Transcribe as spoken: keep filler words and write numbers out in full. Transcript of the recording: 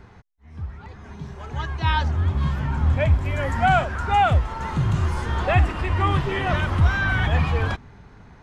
one thousand. Take Tino, go, go. That's it, keep going, Tino. That's it.